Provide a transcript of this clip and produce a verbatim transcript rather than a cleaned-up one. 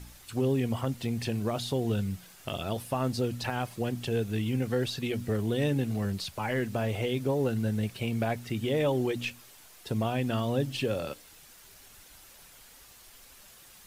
William Huntington Russell and uh, Alfonso Taft went to the University of Berlin and were inspired by Hegel, and then they came back to Yale, which, to my knowledge, uh,